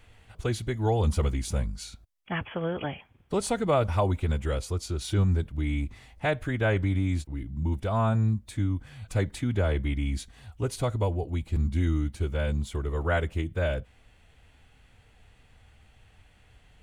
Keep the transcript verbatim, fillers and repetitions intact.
plays a big role in some of these things. Absolutely. Let's talk about how we can address. Let's assume that we had prediabetes, we moved on to type two diabetes. Let's talk about what we can do to then sort of eradicate that.